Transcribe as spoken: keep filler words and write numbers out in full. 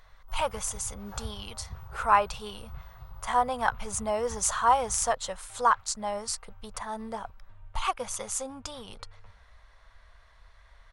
"Pegasus indeed," cried he, turning up his nose as high as such a flat nose could be turned up. "Pegasus indeed!